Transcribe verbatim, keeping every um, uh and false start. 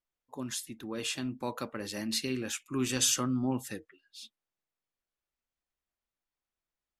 Constitueixen poca presència i les pluges són molt febles.